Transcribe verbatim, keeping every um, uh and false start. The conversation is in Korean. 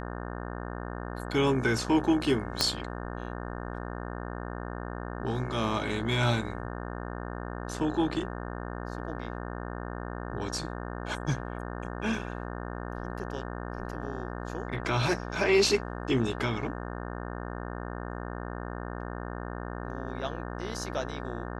그런데 소고기 음식 뭔가 애매한 소고기? 소고기. 뭐지? 힌트 더 힌트 뭐 줘? 그러니까 한, 한식입니까 그럼? 뭐 양 일식 아니고